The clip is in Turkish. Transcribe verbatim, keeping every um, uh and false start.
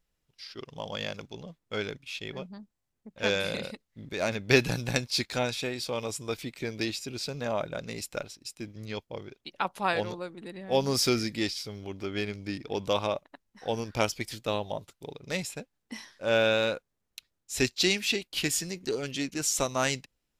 Konuşuyorum ama yani bunu. Öyle bir şey Hı var. hı. Ee, Tabii. Yani bedenden çıkan şey sonrasında fikrini değiştirirse ne hala ne isterse istediğini yapabilir. Apayrı Onu, olabilir yani. onun sözü geçsin burada benim değil. O daha onun perspektifi daha mantıklı olur. Neyse. Ee, Seçeceğim şey kesinlikle öncelikle sanayi.